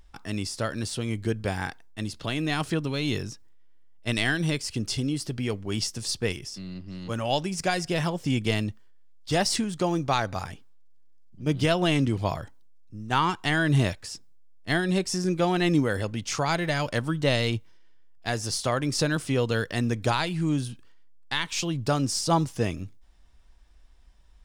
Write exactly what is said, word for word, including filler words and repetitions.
and he's starting to swing a good bat, and he's playing the outfield the way he is, and Aaron Hicks continues to be a waste of space. Mm-hmm. When all these guys get healthy again, guess who's going bye-bye? Mm-hmm. Miguel Andujar, not Aaron Hicks. Aaron Hicks isn't going anywhere. He'll be trotted out every day as the starting center fielder, and the guy who's actually done something